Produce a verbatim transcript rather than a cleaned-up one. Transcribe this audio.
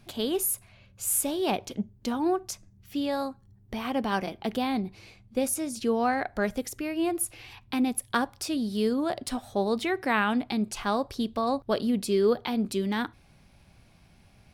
case, say it. Don't feel bad about it. Again, this is your birth experience, and it's up to you to hold your ground and tell people what you do and do not